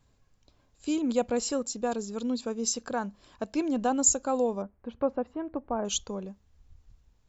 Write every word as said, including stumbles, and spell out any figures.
фильм я просил тебя развернуть во весь экран а ты мне дана соколова ты что совсем тупая что ли